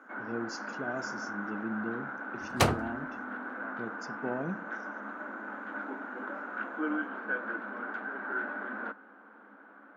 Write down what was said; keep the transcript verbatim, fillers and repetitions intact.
There's glasses in the window if you want. That's a boy. Literally just have this one.